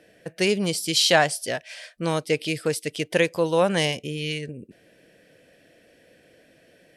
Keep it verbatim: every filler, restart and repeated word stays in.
Активність і щастя. Ну, от якихось такі три колони і...